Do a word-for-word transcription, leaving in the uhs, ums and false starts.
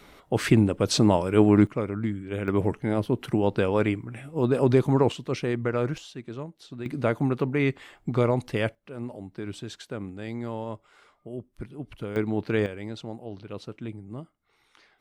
å finne på et scenario hvor du klarer å lure hele befolkningen, altså tro at det var rimelig. Og det, og det kommer det også til å skje i Belarus, ikke sant? Så det, der kommer det til å bli garantert en antirussisk stemning og, og opp, opptøyer mot regjeringen som man aldri har sett lignende.